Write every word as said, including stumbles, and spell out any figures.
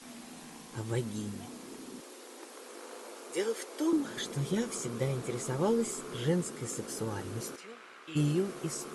о вагине. Дело в том, что я всегда интересовалась женской сексуальностью и ее историей.